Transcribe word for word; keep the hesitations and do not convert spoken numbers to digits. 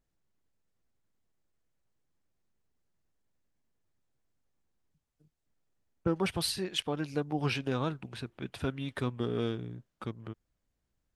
Euh, moi, je pensais, je parlais de l'amour en général, donc ça peut être famille comme, euh, comme